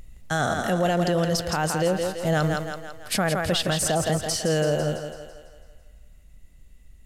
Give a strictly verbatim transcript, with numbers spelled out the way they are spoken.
Um, and what I'm doing is positive, and I'm trying to push myself into